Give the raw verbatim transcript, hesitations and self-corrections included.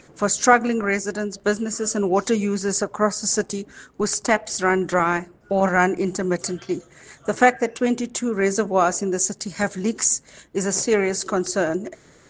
for struggling residents, businesses and water users across the city whose taps run dry or run intermittently. The fact that twenty-two reservoirs in the city have leaks is a serious concern.